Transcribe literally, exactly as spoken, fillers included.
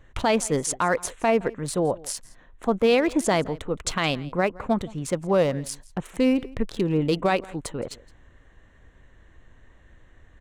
places are its favourite resorts, for there it is able to obtain great quantities of worms, a food peculiarly grateful to it.